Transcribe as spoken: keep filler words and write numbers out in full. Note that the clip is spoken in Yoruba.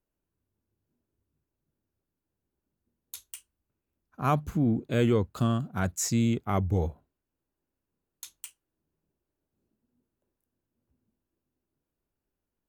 Ápù ẹyọ kan àti àbọ̀.